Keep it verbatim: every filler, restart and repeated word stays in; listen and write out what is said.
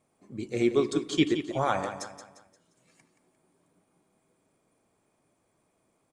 be able to keep it quiet.